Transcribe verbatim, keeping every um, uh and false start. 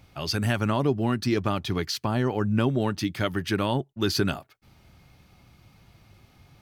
and have an auto warranty about to expire or no warranty coverage at all? Listen up.